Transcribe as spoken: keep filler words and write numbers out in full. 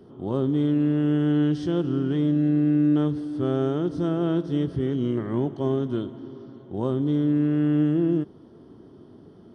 ومن شر النفاثات في العقد ومن